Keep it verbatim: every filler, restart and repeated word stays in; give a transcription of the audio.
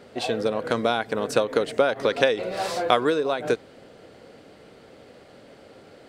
And I'll come back and I'll tell Coach Beck, like, hey, I really like the